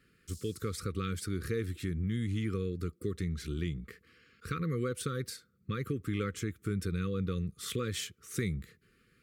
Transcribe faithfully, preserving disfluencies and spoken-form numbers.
Als je de podcast gaat luisteren, geef ik je nu hier al de kortingslink. Ga naar mijn website michael pilarczyk punt n l en dan slash think.